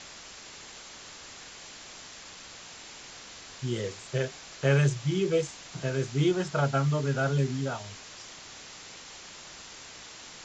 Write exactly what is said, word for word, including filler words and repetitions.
Yes, te, te desvives, te desvives tratando de darle vida a otros.